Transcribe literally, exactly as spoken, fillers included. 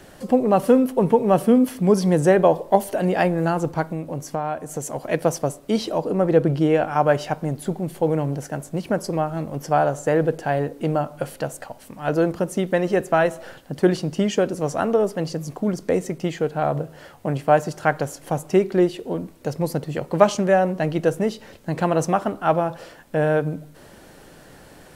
Punkt Nummer fünf und Punkt Nummer fünf muss ich mir selber auch oft an die eigene Nase packen, und zwar ist das auch etwas, was ich auch immer wieder begehe, aber ich habe mir in Zukunft vorgenommen, das Ganze nicht mehr zu machen, und zwar dasselbe Teil immer öfters kaufen. Also im Prinzip, wenn ich jetzt weiß, natürlich ein T-Shirt ist was anderes, wenn ich jetzt ein cooles Basic-T-Shirt habe und ich weiß, ich trage das fast täglich und das muss natürlich auch gewaschen werden, dann geht das nicht, dann kann man das machen, aber ähm,